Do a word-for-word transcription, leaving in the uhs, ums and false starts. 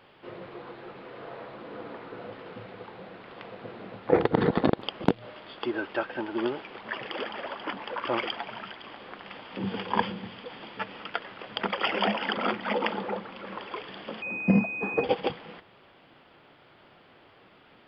See those ducks under the willow? Huh?